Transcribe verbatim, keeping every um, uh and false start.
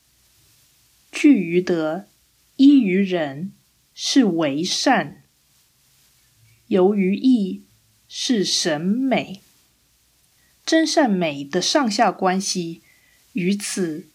据于德，依于仁，是为善；由于义，是审美。真善美的上下关系，于此